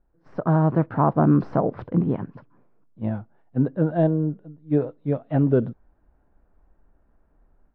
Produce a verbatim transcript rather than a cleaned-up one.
uh, the problem solved in the end. Yeah, and and, and you you ended